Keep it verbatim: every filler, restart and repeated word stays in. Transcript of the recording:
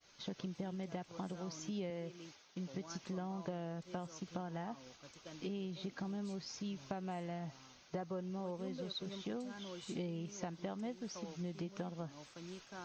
ce qui me permet d'apprendre aussi euh, une petite langue euh, par-ci par-là. Et j'ai quand même aussi pas mal euh, d'abonnements aux réseaux sociaux et ça me permet aussi de me détendre.